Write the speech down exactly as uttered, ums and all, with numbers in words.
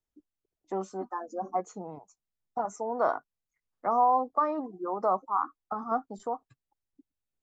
就是感觉还挺放松的。然后关于旅游的话，嗯哼，你说。